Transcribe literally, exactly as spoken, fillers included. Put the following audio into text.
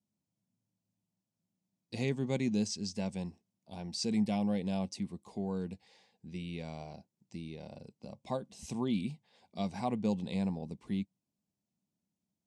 Hey everybody, this is Devin. I'm sitting down right now to record the uh, the uh, the part three of how to build an animal, the pre